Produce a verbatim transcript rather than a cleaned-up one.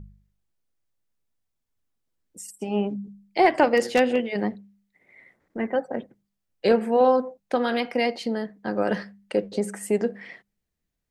Sim. É, talvez te ajude, né? Mas tá certo. Eu vou tomar minha creatina agora, que eu tinha esquecido.